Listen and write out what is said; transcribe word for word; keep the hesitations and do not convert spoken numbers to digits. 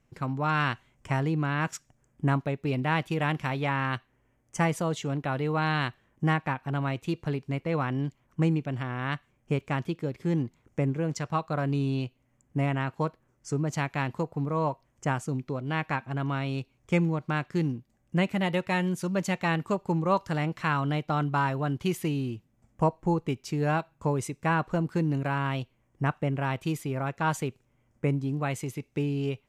คำว่า Kelly Marks นำไปเปลี่ยนได้ที่ร้านขายยาชายโซชวนกล่าวได้ว่าหน้ากากอนามัยที่ผลิตในไต้หวันไม่มีปัญหาเหตุการณ์ที่เกิดขึ้นเป็นเรื่องเฉพาะกรณีในอนาคตศูนย์บัญชาการควบคุมโรคจะสุ่มตรวจหน้ากากอนามัยเข้มงวดมากขึ้นในขณะเดียวกันศูนย์บัญชาการควบคุมโรคแถลงข่าวในตอนบ่ายวันที่สี่พบผู้ติดเชื้อโควิด สิบเก้า เพิ่มขึ้นหนึ่งรายนับเป็นรายที่สี่ร้อยเก้าสิบเป็นหญิงวัยสี่สิบปี